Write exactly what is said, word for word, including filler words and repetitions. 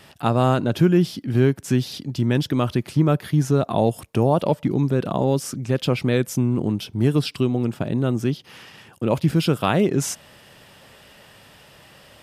Aber natürlich wirkt sich die menschgemachte Klimakrise auch dort auf die Umwelt aus. Gletscher schmelzen und Meeresströmungen verändern sich. Und auch die Fischerei ist